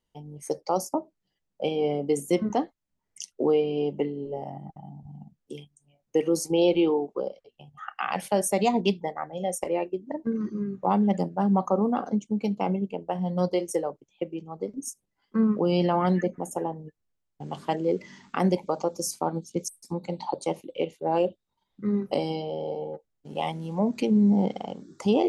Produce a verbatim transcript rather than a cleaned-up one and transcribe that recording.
يعني في الطاسة، آه، مم. بالزبدة وبال يعني بالروزماري، ويعني عارفة سريعة جدا، عاملها سريعة جدا. مم. وعاملة جنبها مكرونة، انت ممكن تعملي جنبها نودلز لو بتحبي نودلز. مم. ولو عندك مثلا مخلل، عندك بطاطس فارم فريتس ممكن تحطيها في الاير فراير. مم. آه يعني ممكن، آه، بتهيألي